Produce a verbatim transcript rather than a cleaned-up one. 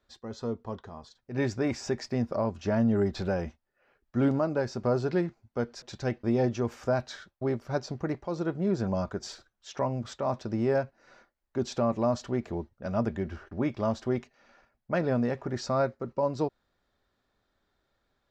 Espresso podcast. It is the sixteenth of January today. Blue Monday supposedly, but to take the edge off that, we've had some pretty positive news in markets. Strong start to the year, good start last week, or another good week last week, mainly on the equity side, but bonds all